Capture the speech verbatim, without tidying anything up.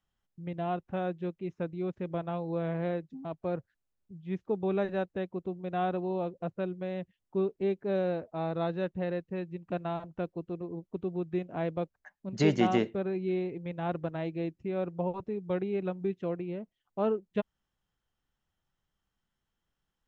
मीनार था जो कि सदियों से बना हुआ है, जहाँ पर जिसको बोला जाता है कुतुब मीनार, वो अ- असल में को एक अ, अ, राजा ठहरे थे जिनका नाम था कुतुब कुतुबुद्दीन ऐबक। जी उनके जी जी। नाम पर ये मीनार बनाई गई थी और बहुत ही बड़ी है, लंबी चौड़ी है। और